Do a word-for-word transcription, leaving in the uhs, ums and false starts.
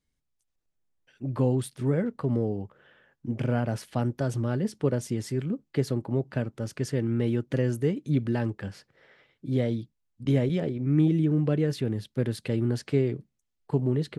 Ghost Rare, como raras fantasmales, por así decirlo, que son como cartas que se ven medio tres D y blancas. Y ahí, de ahí hay mil y un variaciones, pero es que hay unas que comunes